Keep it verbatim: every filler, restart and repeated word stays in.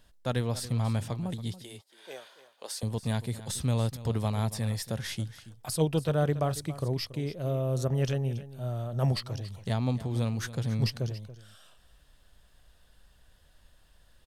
Tady vlastně máme fakt malí děti. Vlastně od nějakých osmi let po dvanáct je nejstarší. A jsou to teda rybářské kroužky uh, zaměřené uh, na muškaření? Já mám pouze na muškaření. muškaření.